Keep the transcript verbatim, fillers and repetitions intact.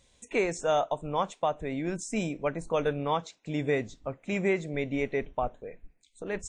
In this case uh, of notch pathway, you will see what is called a notch cleavage or cleavage mediated pathway. So let's